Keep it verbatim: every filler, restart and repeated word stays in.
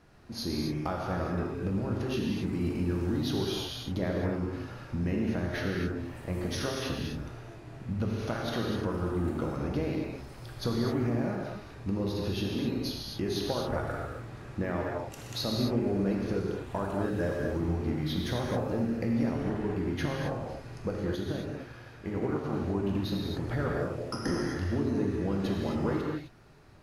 See, I found that the more efficient you can be in your resource gathering, manufacturing, and construction, the faster and further you will go in the game. So here we have the most efficient means is spark powder. Now, some people will make the argument that we will give you some charcoal, and, and yeah, we will give you charcoal. But here's the thing. In order for wood to do something comparable, wood is a one-to-one ratio.